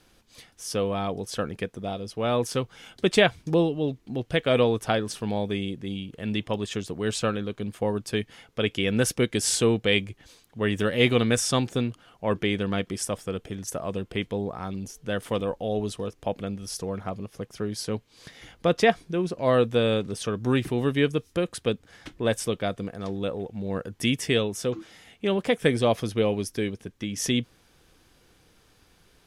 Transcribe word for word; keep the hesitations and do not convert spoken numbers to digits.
So uh, we'll certainly get to that as well. So, but yeah, we'll we'll we'll pick out all the titles from all the, the indie publishers that we're certainly looking forward to. But again, this book is so big, we're either A, going to miss something, or B, there might be stuff that appeals to other people, and therefore they're always worth popping into the store and having a flick through. So, but yeah, those are the, the sort of brief overview of the books, but let's look at them in a little more detail. So, you know, we'll kick things off as we always do with the D C